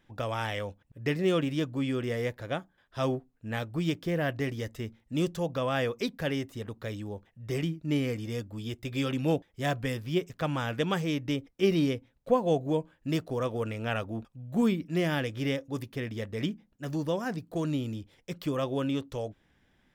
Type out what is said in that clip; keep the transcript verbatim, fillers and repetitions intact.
nga wayo. Nderi nĩyoririe ngui ũrĩa yekaga hau, na ngui ĩkera Nderi atĩ nĩ ũtonga wayo ĩikarĩtie ndũkaiywo. Nderi nĩyerire ngui ĩtige ũrimũ yambe ĩthiĩ ĩkamathe mahĩndĩ ĩrĩe, kwaga ũguo nĩ kũragwo nĩ ng'aragu. Ngui nĩyaregire gũthikĩrĩria Nderi na thutha wa thikũ nini ĩkĩũragwo nĩ ũtonga.